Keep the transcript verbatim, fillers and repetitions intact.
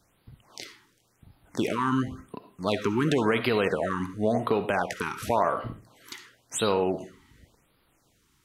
the arm, like the window regulator arm, won't go back that far. So